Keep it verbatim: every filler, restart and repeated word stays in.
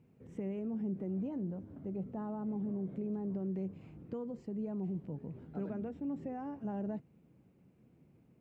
Cedemos entendiendo de que estábamos en un clima en donde todos cedíamos un poco. Pero cuando eso no se da, la verdad es que